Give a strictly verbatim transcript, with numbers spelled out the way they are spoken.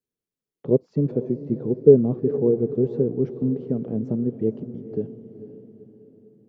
Trotzdem verfügt die Gruppe nach wie vor über größere ursprüngliche und einsame Berggebiete.